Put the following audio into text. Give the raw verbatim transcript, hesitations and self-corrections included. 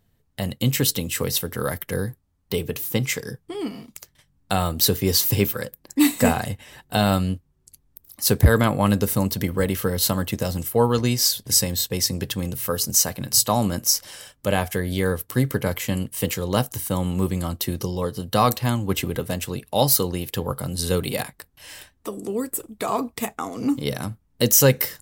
An interesting choice for director, David Fincher. Hmm. Um, Sophia's favorite guy. um, so Paramount wanted the film to be ready for a summer two thousand four release, the same spacing between the first and second installments. But after a year of pre-production, Fincher left the film, moving on to The Lords of Dogtown, which he would eventually also leave to work on Zodiac. The Lords of Dogtown? Yeah. It's like